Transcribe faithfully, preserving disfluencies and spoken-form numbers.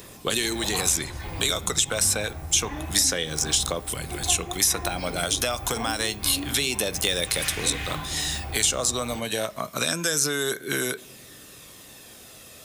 Vagy ő úgy érzi. Még akkor is persze sok visszajelzést kap, vagy, vagy sok visszatámadást, de akkor már egy védett gyereket hoz oda. És azt gondolom, hogy a, a rendező ő